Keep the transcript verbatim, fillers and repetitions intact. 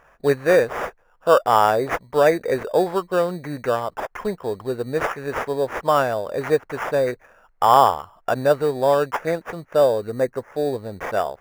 With this, her eyes, bright as overgrown dewdrops, twinkled with a mischievous little smile, as if to say, "Ah, another large, handsome fellow to make a fool of himself."